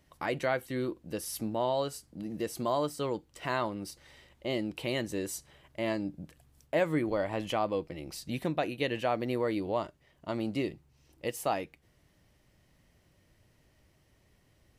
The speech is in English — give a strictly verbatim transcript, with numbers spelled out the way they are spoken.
I drive through the smallest, the smallest little towns in Kansas, and everywhere has job openings. You can buy, you get a job anywhere you want. I mean, dude, it's like